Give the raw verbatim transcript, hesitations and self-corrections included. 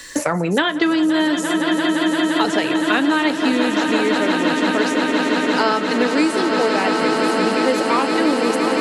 Are we not doing this? I'll tell you, I'm not a huge New Year's resolution person. Um, and the reason for that is because often when we